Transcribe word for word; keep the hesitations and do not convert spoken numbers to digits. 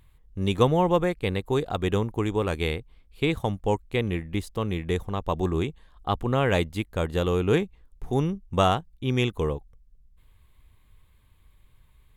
নিগমৰ বাবে কেনেকৈ আবেদন কৰিব লাগে সেই সম্পৰ্কে নিৰ্দিষ্ট নিৰ্দেশনা পাবলৈ আপোনাৰ ৰাজ্যিক কাৰ্যালয়লৈ ফোন বা ইমেইল কৰক।